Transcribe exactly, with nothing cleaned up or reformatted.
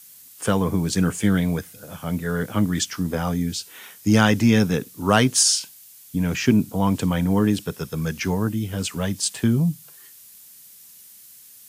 fellow who was interfering with uh, Hungary, Hungary's true values. The idea that rights, you know, shouldn't belong to minorities, but that the majority has rights too.